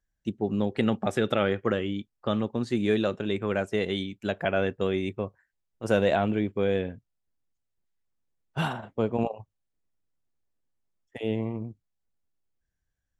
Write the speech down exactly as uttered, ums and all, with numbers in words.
tipo, no, que no pase otra vez por ahí. Cuando consiguió y la otra le dijo gracias y la cara de todo y dijo, o sea, de Andrew y fue, ah, fue como, sí,